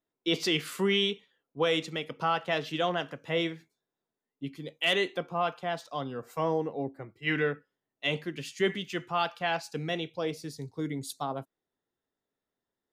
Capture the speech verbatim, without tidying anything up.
It's a free way to make a podcast. You don't have to pay. You can edit the podcast on your phone or computer. Anchor distributes your podcast to many places, including Spotify.